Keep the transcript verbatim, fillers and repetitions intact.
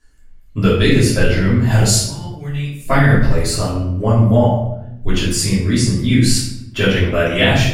The biggest bedroom had a small ornate fireplace on one wall, which had seen recent use, judging by the ashes.